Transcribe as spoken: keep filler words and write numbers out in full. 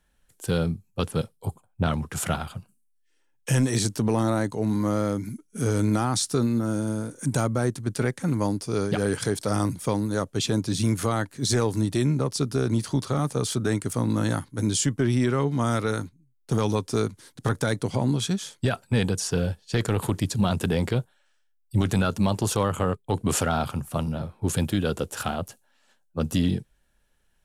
Het, uh, wat we ook naar moeten vragen. En is het te belangrijk om uh, uh, naasten uh, daarbij te betrekken? Want uh, ja. Ja, je geeft aan van ja, patiënten zien vaak zelf niet in dat het uh, niet goed gaat. Als ze denken van uh, ja, ik ben de superhero, maar uh, terwijl dat uh, de praktijk toch anders is? Ja, nee, dat is uh, zeker een goed iets om aan te denken. Je moet inderdaad de mantelzorger ook bevragen van uh, hoe vindt u dat dat gaat? Want die